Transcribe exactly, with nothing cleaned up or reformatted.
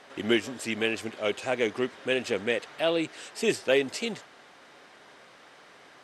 Emergency Management Otago Group Manager Matt Alley says they intend